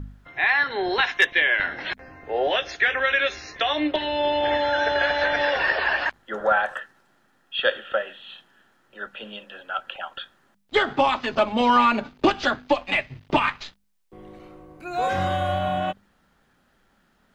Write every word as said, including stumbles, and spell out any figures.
And left it there. Let's get ready to stumble. You're whack. Shut your face. Your opinion does not count. Your boss is a moron. Put your foot in his butt.